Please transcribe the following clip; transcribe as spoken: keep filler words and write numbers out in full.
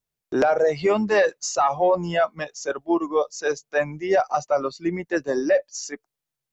La región de Sajonia-Merseburgo se extendía hasta los límites de Leipzig.